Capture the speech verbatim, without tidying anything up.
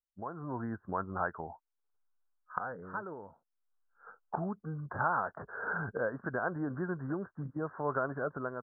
Moinsen Maurice, moinsen Heiko. Hi. Hallo. Guten Tag. Äh, ich bin der Andi und wir sind die Jungs, die hier vor gar nicht allzu langer